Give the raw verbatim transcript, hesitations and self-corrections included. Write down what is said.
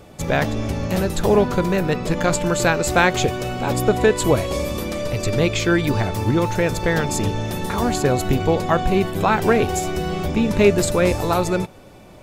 and a total commitment to customer satisfaction. That's the Fitz way. And to make sure you have real transparency, our salespeople are paid flat rates. Being paid this way allows them